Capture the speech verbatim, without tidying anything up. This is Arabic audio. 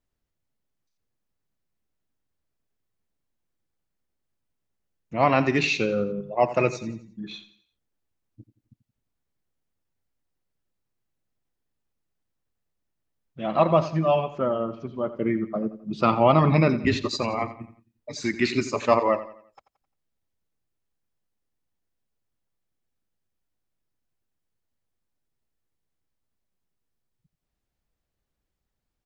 اه انا عندي جيش، آه، قعدت ثلاث سنين في الجيش. يعني اربع سنين اه في شوف بقى كارير وحاجات، بس أنا- هو انا من هنا للجيش اصلا انا عندي، بس الجيش لسه في شهر واحد.